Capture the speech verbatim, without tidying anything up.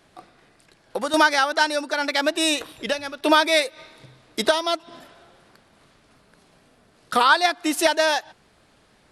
ඔබතුමාගේ අවධානය යොමු කරන්න කැමති ඉඩම් ඇමතුමාගේ ඉතාමත් කාලයක් තිස්සේ අද